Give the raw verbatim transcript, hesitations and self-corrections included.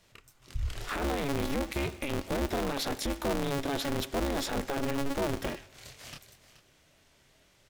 Hana y Miyuki encuentran a Sachiko mientras se disponen a saltar de un puente.